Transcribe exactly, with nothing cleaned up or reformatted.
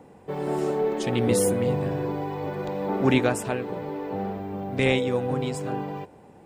주님 믿습니다. 우리가 살고 내 영혼이 살고